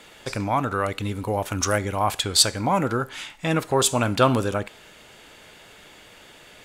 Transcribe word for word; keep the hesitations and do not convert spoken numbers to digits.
second monitor, I can even go off and drag it off to a second monitor, and of course when I'm done with it, I